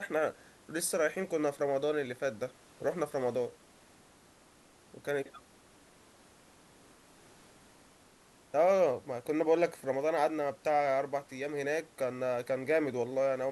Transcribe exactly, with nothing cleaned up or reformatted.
احنا لسه رايحين، كنا في رمضان اللي فات ده، رحنا في رمضان وكان. اه، ما كنا بقول لك في رمضان قعدنا بتاع اربع ايام هناك، كان كان جامد والله. انا